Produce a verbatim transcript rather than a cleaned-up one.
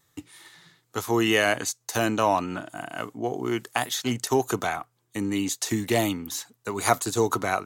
before we uh, turned on, uh, what we would actually talk about in these two games that we have to talk about